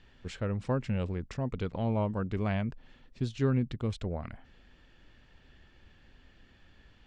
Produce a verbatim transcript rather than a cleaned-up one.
which had unfortunately trumpeted all over the land his journey to Costaguana.